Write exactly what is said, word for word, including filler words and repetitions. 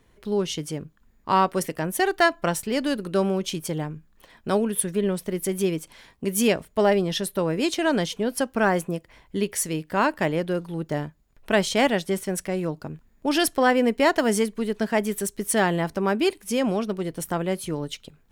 площади, а после концерта проследует к дому учителя на улицу Вильнюс тридцать девять, где в половине шестого вечера начнется праздник Ликсвейка Каледуя Глуда. Прощай, рождественская елка. Уже с половины пятого здесь будет находиться специальный автомобиль, где можно будет оставлять елочки.